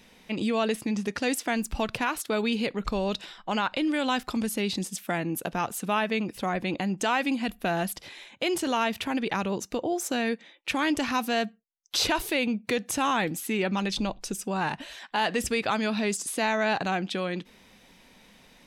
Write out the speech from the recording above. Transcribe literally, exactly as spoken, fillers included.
You are listening to the Close Friends podcast, where we hit record on our in real life conversations as friends about surviving, thriving, and diving headfirst into life, trying to be adults, but also trying to have a chuffing good time. See, I managed not to swear. Uh, this week, I'm your host, Sarah, and I'm joined